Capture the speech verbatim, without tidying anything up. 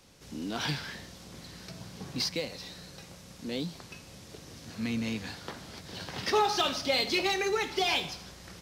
No. You scared? Me? Me neither. Of course I'm scared. You hear me? We're dead!